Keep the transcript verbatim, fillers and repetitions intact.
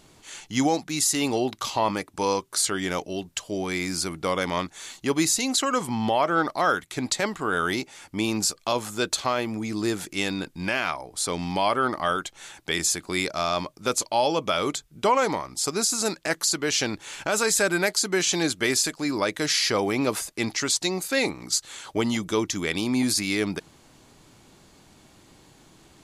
You won't be seeing old comic books or, you know, old toys of Doraemon. You'll be seeing sort of modern art. Contemporary means of the time we live in now. So modern art, basically, um, that's all about Doraemon. So this is an exhibition. As I said, an exhibition is basically like a showing of interesting things. When you go to any museum,